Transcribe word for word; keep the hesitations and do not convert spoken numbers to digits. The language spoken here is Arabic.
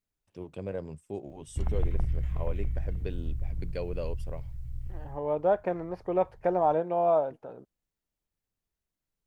وكاميرا من فوق والصوت يقعد يلف من حواليك. بحب ال... بحب الجو ده قوي بصراحة. هو ده كان الناس كلها بتتكلم عليه ان هو